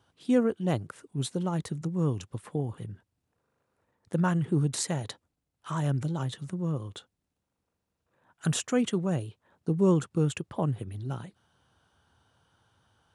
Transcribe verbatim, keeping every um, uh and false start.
Here at length was the light of the world before him, the man who had said, "I am the light of the world." And straightway the world burst upon him in light.